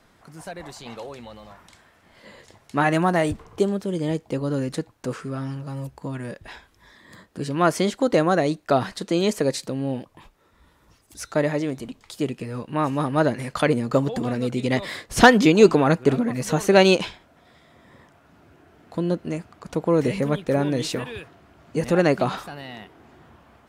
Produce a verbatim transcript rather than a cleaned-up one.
崩されるシーンが多いものの。まあでまだいってんも取れてないってことでちょっと不安が残る。どうしよう。まあ選手交代はまだいいか。ちょっとイニエスタがちょっともう疲れ始めてきてるけど、まあまあまだね、彼には頑張ってもらわないといけない。さんじゅうにおくもらってるからね、さすがにこんなねところでへばってらんないでしょ。いや取れないか。